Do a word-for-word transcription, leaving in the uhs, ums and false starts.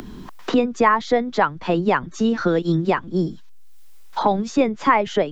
添加生长培养基和营养液。红苋菜水